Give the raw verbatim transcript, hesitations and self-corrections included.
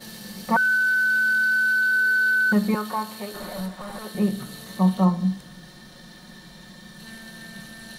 tapioca cake and other eggs sotong.